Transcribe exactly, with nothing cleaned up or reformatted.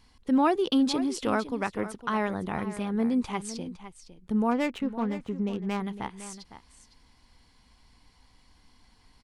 The more the ancient historical records of Ireland are examined and tested, the more their truthfulness is made manifest.